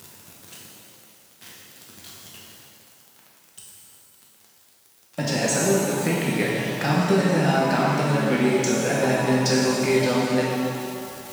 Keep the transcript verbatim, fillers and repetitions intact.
अच्छा ऐसा हो तो फिर ठीक है। काम तो है, हाँ काम तो मेरा बढ़िया ही चल रहा है, बैक बेंचर होके जॉब में